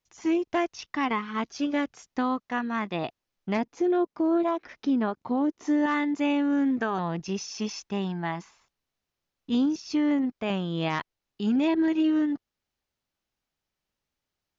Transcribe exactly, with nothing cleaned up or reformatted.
ついたちからはちがつとおかまで、夏の行楽期の交通安全運動を実施しています。飲酒運転や居眠り運転